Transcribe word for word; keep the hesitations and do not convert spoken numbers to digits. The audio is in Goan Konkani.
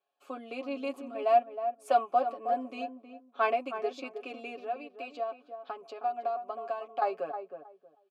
फुडली रिलीज म्हळ्यार संपथ नंदी हाणें दिग्दर्शीत केल्ली रवी तेजा हांचे वांगडा बंगाल टायगर.